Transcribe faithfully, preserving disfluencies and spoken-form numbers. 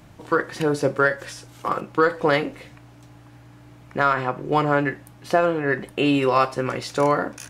Bricks House of Bricks on Bricklink. Now I have one hundred, seven hundred eighty lots in my store.